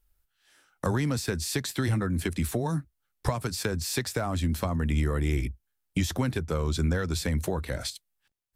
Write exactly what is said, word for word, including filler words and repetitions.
Arima said six thousand three hundred fifty-four. Prophet said six thousand five hundred eighty-eight. You squint at those and they're the same forecast.